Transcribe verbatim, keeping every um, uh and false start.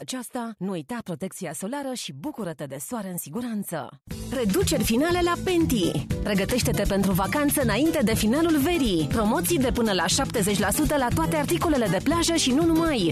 aceasta, nu uita protecția solară și bucură-te de soare în siguranță. Reduceri finale la Penti. Pregătește-te pentru vacanță înainte de finalul verii. Promoții de până la șaptezeci la sută la toate articolele de plajă și nu numai.